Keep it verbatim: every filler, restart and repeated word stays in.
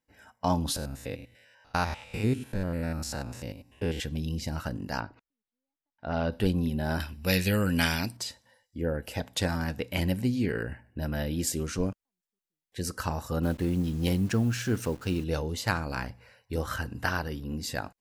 on something, I hate on something 对什么影响很大。呃，对你呢 whether or not you're kept on at the end of the year， 那么意思就是说这次考核呢对于你年终是否可以留下来有很大的影响。